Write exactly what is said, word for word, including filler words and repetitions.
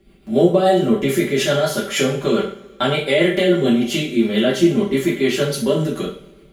Mobile नोटिफिकेशनां सक्षम कर आनी एअरटेल मनीची ईमेलाची नोटिफिकेशन्स बंद कर.